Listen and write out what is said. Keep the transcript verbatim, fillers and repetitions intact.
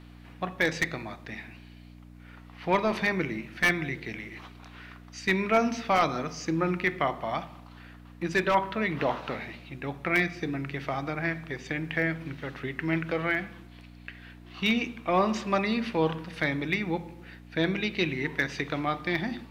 और पैसे कमाते हैं। फॉर द फैमिली, फैमिली के लिए। सिमरन्स फादर, सिमरन के पापा, इज ए डॉक्टर, एक डॉक्टर है, ये डॉक्टर हैं। सिमरन के फादर हैं, पेशेंट है, उनका ट्रीटमेंट कर रहे हैं। ही earns money for the family, वो फैमिली के लिए पैसे कमाते हैं।